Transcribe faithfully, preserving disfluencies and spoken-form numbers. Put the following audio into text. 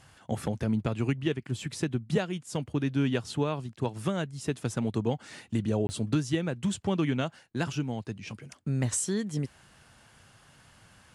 Enfin, on termine par du rugby avec le succès de Biarritz en Pro D deux hier soir. Victoire vingt à dix-sept face à Montauban. Les Biarros sont deuxièmes à douze points d'Oyonnax, largement en tête du championnat. Merci Dimitri.